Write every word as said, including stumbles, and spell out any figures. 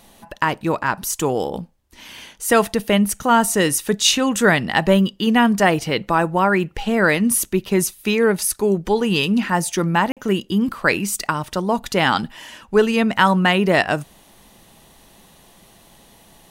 at your app store. Self-defense classes for children are being inundated by worried parents because fear of school bullying has dramatically increased after lockdown. William Almeida of